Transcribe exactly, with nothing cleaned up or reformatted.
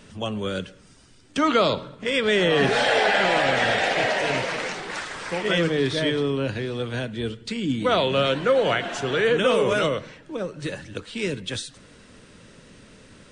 One word. Dougal! Hamish! Hamish, you'll, uh, you'll have had your tea. Well, uh, no, actually. No, no. Well, no. well uh, look here, just...